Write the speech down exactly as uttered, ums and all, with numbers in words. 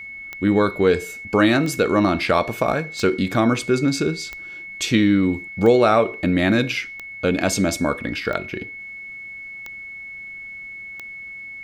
We work with brands that run on Shopify, so e-commerce businesses, to roll out and manage an S M S marketing strategy.